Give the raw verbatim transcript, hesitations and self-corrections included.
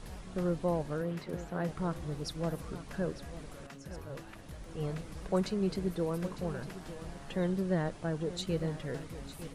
the revolver into a side pocket of his waterproof coat, and, pointing me to the door in the corner, turned to that by which he had entered.